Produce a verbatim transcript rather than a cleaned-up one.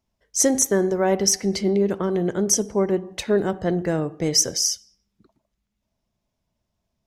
Since then, the ride has continued on an unsupported "turn-up-and-go" basis.